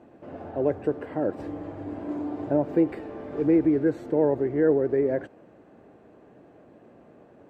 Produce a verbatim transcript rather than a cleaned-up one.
electric cart. I don't think, it may be this store over here where they actually